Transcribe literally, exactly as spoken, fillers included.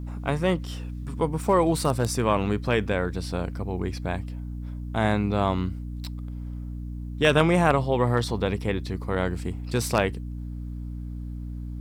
I think b before Ulsa Festival, we played there just a couple of weeks back, and um, yeah, then we had a whole rehearsal dedicated to choreography, just like